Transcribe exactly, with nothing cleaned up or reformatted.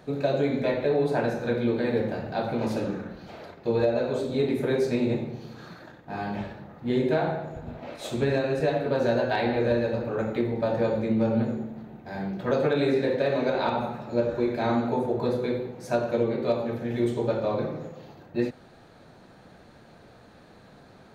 उनका जो इम्पैक्ट है वो साढ़े सत्रह किलो का ही रहता है आपके मसल में, तो ज़्यादा कुछ ये डिफरेंस नहीं है। एंड यही था, सुबह जाने से आपके पास ज़्यादा टाइम रहता है, ज़्यादा प्रोडक्टिव हो पाते हो आप दिन भर में, एंड थोड़ा थोड़ा लेजी लगता है, मगर आप अगर कोई काम को फोकस पे साथ करोगे तो आप डेफिनेटली उसको कर पाओगे। जैसे